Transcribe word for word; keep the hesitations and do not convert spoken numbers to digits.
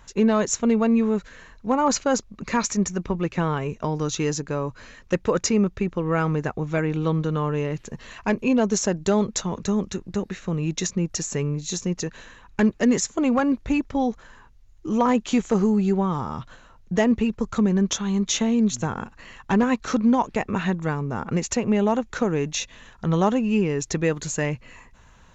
You know, it's funny, when you were, when I was first cast into the public eye all those years ago, they put a team of people around me that were very London oriented, and you know, they said, don't talk, don't don't be funny, you just need to sing, you just need to, and and it's funny when people like you for who you are, then people come in and try and change that. And I could not get my head around that. And it's taken me a lot of courage and a lot of years to be able to say,